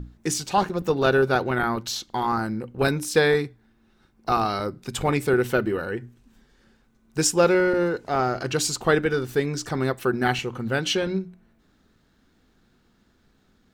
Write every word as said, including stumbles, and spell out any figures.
is to talk about the letter that went out on Wednesday, uh, the twenty-third of February. This letter uh, addresses quite a bit of the things coming up for National Convention.